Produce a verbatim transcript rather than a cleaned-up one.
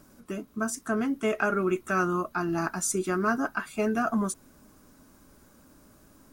básicamente ha rubricado a la así llamada agenda homosexual.